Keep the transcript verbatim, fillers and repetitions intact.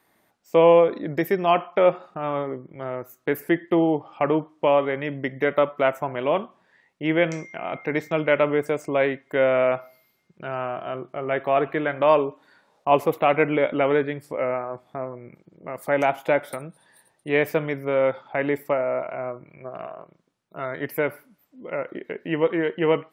So this is not uh, uh, specific to Hadoop or any big data platform alone. Even uh, traditional databases like uh, uh, like Oracle and all also started le leveraging uh, um, uh, file abstraction. A S M is uh, highly uh, um, uh, uh, it's a uh, your your